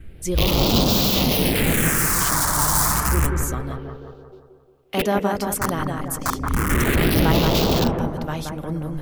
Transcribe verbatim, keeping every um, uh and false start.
Sie roch Frühlingssonne. Edda war etwas kleiner als ich, mit einem kleinen Körper mit weichen Rundungen.